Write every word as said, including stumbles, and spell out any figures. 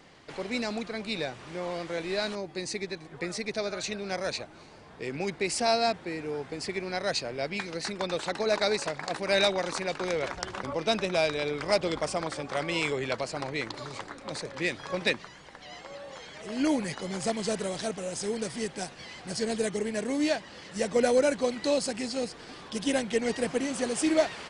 Corvina muy tranquila, no, en realidad no pensé que, te, pensé que estaba trayendo una raya. Eh, muy pesada, pero pensé que era una raya. La vi recién cuando sacó la cabeza afuera del agua, recién la pude ver. Lo importante es la, el rato que pasamos entre amigos y la pasamos bien. No sé, bien, contento. El lunes comenzamos ya a trabajar para la segunda fiesta nacional de la Corvina Rubia y a colaborar con todos aquellos que quieran que nuestra experiencia les sirva.